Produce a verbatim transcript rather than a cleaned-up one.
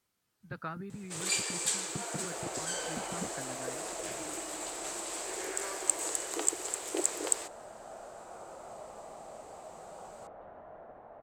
The Kaveri River splits into two at the point east of Kallanai.